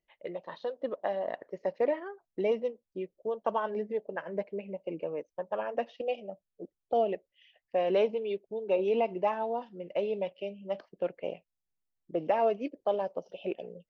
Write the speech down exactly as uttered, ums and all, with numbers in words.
انك عشان تبقى تسافرها لازم يكون، طبعا لازم يكون عندك مهنة في الجواز، فانت ما عندكش مهنة، طالب، فلازم يكون جاي لك دعوة من اي مكان هناك في تركيا. بالدعوة دي بتطلع التصريح الامني.